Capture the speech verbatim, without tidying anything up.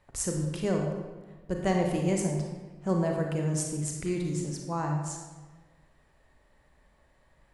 So we kill, but then if he isn't, he'll never give us these beauties as wives.